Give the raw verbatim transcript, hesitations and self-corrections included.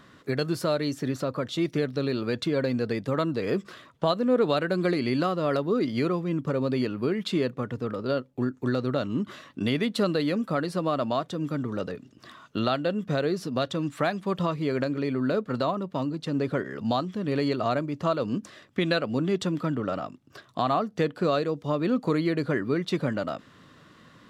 இடதுசாரி சிரிசா கட்சி தேர்தலில் வெற்றியடைந்ததை தொடர்ந்து பதினொரு வருடங்களில் இல்லாத அளவு யூரோவின் பெறுமதியில் வீழ்ச்சி ஏற்பட்டுள்ளதுடன் நிதிச்சந்தையும் கணிசமான மாற்றம் கண்டுள்ளது. லண்டன், பாரிஸ் மற்றும் பிராங்க்ஃபர்ட் ஆகிய இடங்களில் உள்ள பிரதான பங்குச் சந்தைகள் மந்த நிலையில் ஆரம்பித்தாலும் பின்னர் முன்னேற்றம் கண்டுள்ளன. ஆனால் தெற்கு ஐரோப்பாவில் குறியீடுகள் வீழ்ச்சி கண்டன.